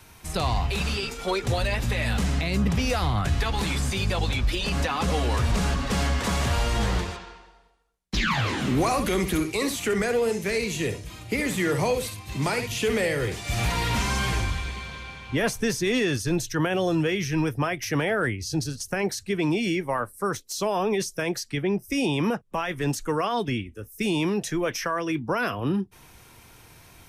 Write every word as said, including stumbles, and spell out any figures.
Saw eighty-eight point one F M and beyond. W C W P dot org. Welcome to Instrumental Invasion. Here's your host, Mike Shamari. Yes, this is Instrumental Invasion with Mike Shamari. Since it's Thanksgiving Eve, our first song is Thanksgiving Theme by Vince Guaraldi, the theme to a Charlie Brown